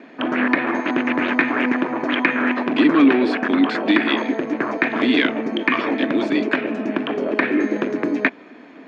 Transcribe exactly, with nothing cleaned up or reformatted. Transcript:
geberlos punkt de. Wir machen die Musik.